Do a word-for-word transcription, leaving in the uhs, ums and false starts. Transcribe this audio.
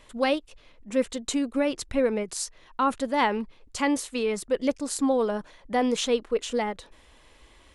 wake drifted two great pyramids, after them ten spheres but little smaller than the shape which led.